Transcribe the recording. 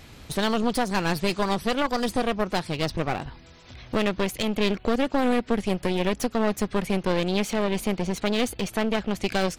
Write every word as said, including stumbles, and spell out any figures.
Pues tenemos muchas ganas de conocerlo con este reportaje que has preparado. Bueno, pues entre el cuatro coma nueve por ciento y el ocho coma ocho por ciento de niños y adolescentes españoles están diagnosticados